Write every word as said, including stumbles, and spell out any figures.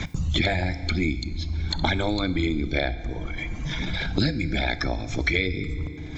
Jack, please. I know I'm being a bad boy. Let me back off, okay?